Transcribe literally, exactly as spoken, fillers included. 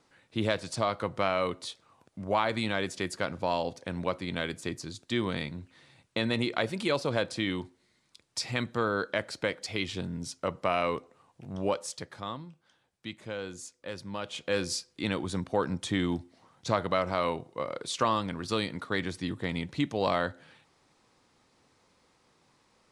He had to talk about why the United States got involved and what the United States is doing. And then he, I think he also had to temper expectations about what's to come, because as much as, you know, it was important to talk about how uh, strong and resilient and courageous the Ukrainian people are,